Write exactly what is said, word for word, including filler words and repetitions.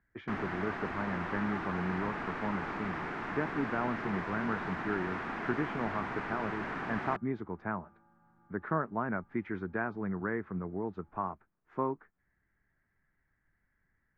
To the list of high-end venues on the New York performance scene, deftly balancing a glamorous interior, traditional hospitality, and top musical talent. The current lineup features a dazzling array from the worlds of pop, folk,